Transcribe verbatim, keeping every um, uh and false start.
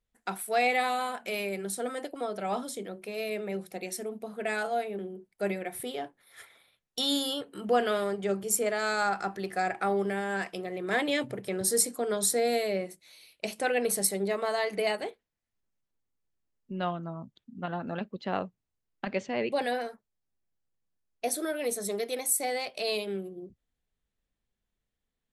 afuera, eh, no solamente como trabajo, sino que me gustaría hacer un posgrado en coreografía. Y bueno, yo quisiera aplicar a una en Alemania, porque no sé si conoces esta organización llamada Aldea D. No, no, no la, no la he escuchado. ¿A qué se dedica? Bueno, es una organización que tiene sede en